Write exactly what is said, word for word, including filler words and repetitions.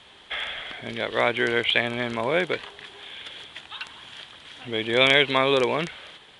I got Roger there standing in my way, but no big deal. And there's my little one.